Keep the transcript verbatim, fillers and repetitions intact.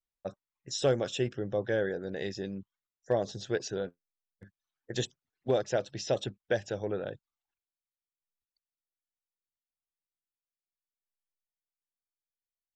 It's so much cheaper in Bulgaria than it is in France and Switzerland. It just works out to be such a better holiday.